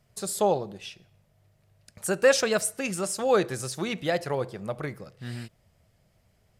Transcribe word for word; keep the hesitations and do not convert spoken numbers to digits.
це солодощі. Це те, що я встиг засвоїти за свої п'ять років, наприклад. Mm-hmm.